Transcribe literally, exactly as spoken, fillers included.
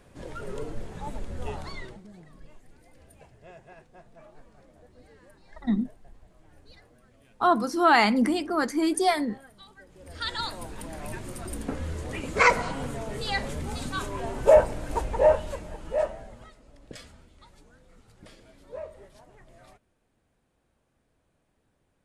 嗯，哦，不错哎，你可以给我推荐。